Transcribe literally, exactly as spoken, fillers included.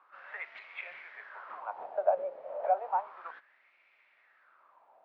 Semplice, per fortuna, senza dargli tra le mani dello